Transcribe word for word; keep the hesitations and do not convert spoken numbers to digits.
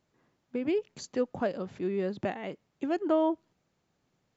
maybe still quite a few years back I even though